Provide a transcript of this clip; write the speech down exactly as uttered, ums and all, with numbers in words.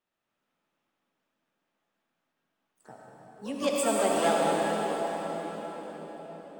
You get somebody else.